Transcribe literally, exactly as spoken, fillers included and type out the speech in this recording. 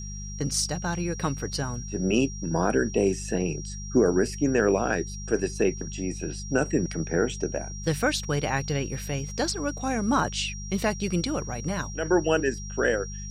then step out of your comfort zone. To meet modern-day saints who are risking their lives for the sake of Jesus, nothing compares to that. The first way to activate your faith doesn't require much. In fact, you can do it right now. Number one is prayer.